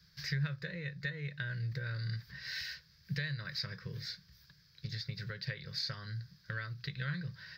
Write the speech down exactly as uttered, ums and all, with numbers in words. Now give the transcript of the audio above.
to have day day and um, day and night cycles, you just need to rotate your sun around a particular angle.